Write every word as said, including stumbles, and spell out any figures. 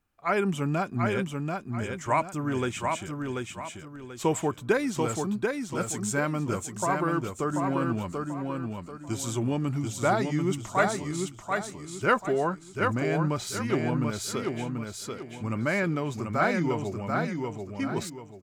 Items are not met. Items are not met. Drop the relationship. Drop the relationship. So for today's so lesson, for today's let's lesson, examine the let's Proverbs thirty-one woman. thirty-one woman. This is a woman whose value is priceless. priceless. Therefore, a man must see a woman as such. When a man knows the value of a woman, he will